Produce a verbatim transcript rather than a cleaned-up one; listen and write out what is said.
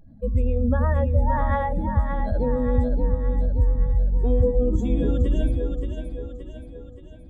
Be my guide. Won't you do